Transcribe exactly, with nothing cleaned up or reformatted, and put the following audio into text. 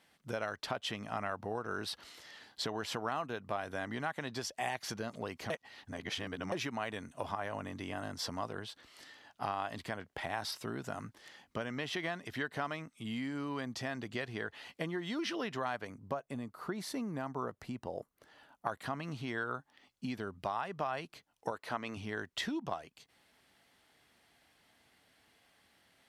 that are touching on our borders. So we're surrounded by them. You're not going to just accidentally come, as you might in Ohio and Indiana and some others, uh, and kind of pass through them. But in Michigan, if you're coming, you intend to get here. And you're usually driving, but an increasing number of people are coming here either by bike or coming here to bike.